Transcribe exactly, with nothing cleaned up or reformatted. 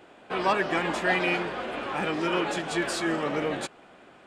A lot of gun training. I had a little jiu-jitsu, a little